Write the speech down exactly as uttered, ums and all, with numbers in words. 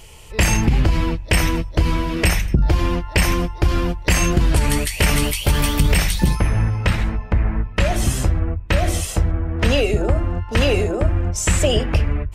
If, if you, you seek